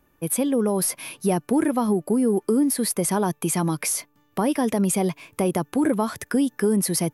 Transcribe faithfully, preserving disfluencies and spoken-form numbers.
et tselluloos jääb purvahu kuju õõnsustes alati samaks. Paigaldamisel täidab purvaht kõik õõnsused